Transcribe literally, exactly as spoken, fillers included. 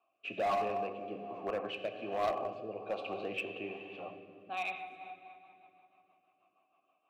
You dial in, they can get whatever spec you want with a little customization too. So nice.